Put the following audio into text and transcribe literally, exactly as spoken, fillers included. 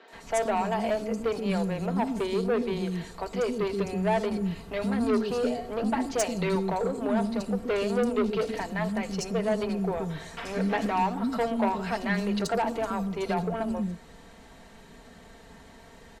Sau đó là em sẽ tìm hiểu về mức học phí, bởi vì có thể tùy từng gia đình. Nếu mà nhiều khi những bạn trẻ đều có ước muốn học trường quốc tế nhưng điều kiện khả năng tài chính về gia đình của người bạn đó mà không có khả năng để cho các bạn theo học thì đó cũng là một